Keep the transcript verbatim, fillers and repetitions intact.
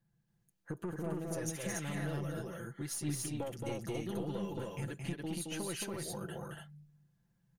Her performance as Hannah Miller received both a Golden Globe and a People's Choice Award.